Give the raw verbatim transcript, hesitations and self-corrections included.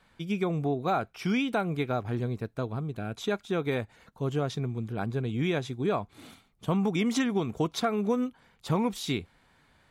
위기경보가 주의 단계가 발령이 됐다고 합니다. 취약지역에 거주하시는 분들 안전에 유의하시고요. 전북 임실군, 고창군, 정읍시